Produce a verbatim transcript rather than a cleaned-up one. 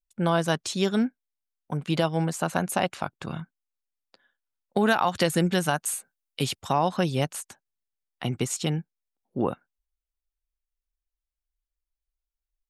neu sortieren und wiederum ist das ein Zeitfaktor. Oder auch der simple Satz, ich brauche jetzt ein bisschen Ruhe.